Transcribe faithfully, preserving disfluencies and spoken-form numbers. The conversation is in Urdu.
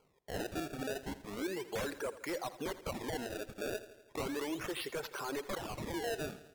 ورلڈ کپ کے اپنے پہلے میچ میں کیمرون سے شکست کھانے پر حاصل